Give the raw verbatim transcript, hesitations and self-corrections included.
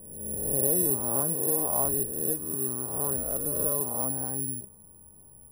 Today is Wednesday, August sixth. We're recording episode one ninety.